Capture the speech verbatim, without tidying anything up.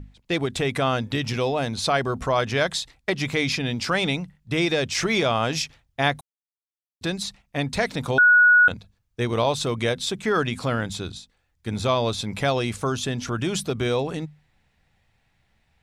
They would take on digital and cyber projects, education and training, data triage, acquisitions, and technical development. They would also get security clearances. Gonzalez and Kelly first introduced the bill in